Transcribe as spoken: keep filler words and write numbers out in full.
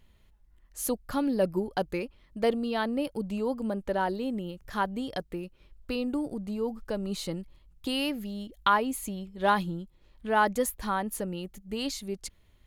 ਸੂਖਮ, ਲਘੂ ਅਤੇ ਦਰਮਿਆਨੇ ਉਦਯੋਗ ਮੰਤਰਾਲੇ ਨੇ ਖਾਦੀ ਅਤੇ ਪੇਂਡੂ ਉਦਯੋਗ ਕਮਿਸ਼ਨ ਕੇ ਵੀ ਆਈ ਸੀ ਰਾਹੀਂ ਰਾਜਸਥਾਨ ਸਮੇਤ ਦੇਸ਼ ਵਿੱਚ